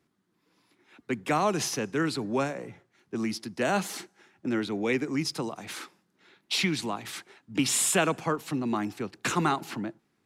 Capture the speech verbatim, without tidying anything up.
But God has said there is a way that leads to death, and there is a way that leads to life. Choose life. Be set apart from the minefield. Come out from it.